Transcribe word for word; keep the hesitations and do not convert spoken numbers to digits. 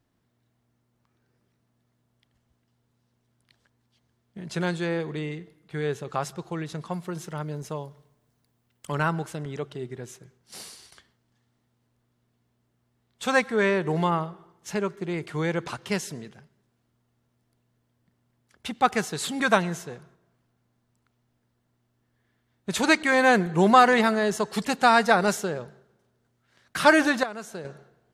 지난주에 우리 교회에서 가스펠 콜리션 컨퍼런스를 하면서 어느 한 목사님이 이렇게 얘기를 했어요. 초대교회 로마 세력들이 교회를 박해했습니다. 핍박했어요. 순교당했어요. 초대교회는 로마를 향해서 구테타 하지 않았어요. 칼을 들지 않았어요.